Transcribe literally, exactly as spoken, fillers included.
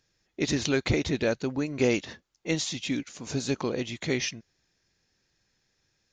It is located at the Wingate Institute for Physical Education.